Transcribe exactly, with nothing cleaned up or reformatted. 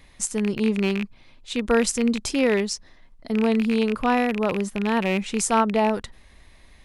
In the evening, she burst into tears, and when he inquired what was the matter, she sobbed out,